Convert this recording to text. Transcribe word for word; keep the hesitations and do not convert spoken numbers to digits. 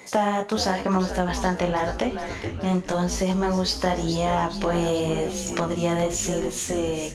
Está, tú sabes que me gusta bastante el arte, entonces me gustaría, pues, podría decirse